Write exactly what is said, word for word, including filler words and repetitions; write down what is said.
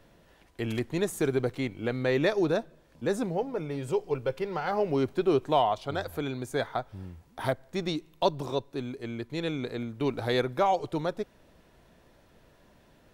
الاثنين السردباكين لما يلاقوا ده لازم هم اللي يزقوا الباكين معاهم ويبتدوا يطلعوا عشان اقفل المساحه. هبتدي اضغط الاثنين دول هيرجعوا اوتوماتيك.